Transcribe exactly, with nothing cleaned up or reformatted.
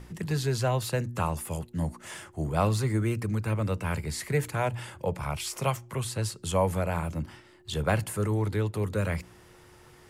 Deden ze zelfs zijn taalfout nog, hoewel ze geweten moet hebben dat haar geschrift haar op haar strafproces zou verraden. Ze werd veroordeeld door de rechter.